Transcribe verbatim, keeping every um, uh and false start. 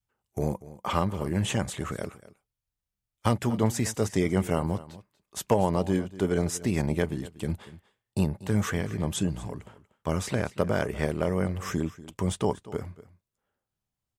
Och han var ju en känslig själ. Han tog de sista stegen framåt, spanade ut över den steniga viken. Inte en själ inom synhåll, bara släta berghällar och en skylt på en stolpe.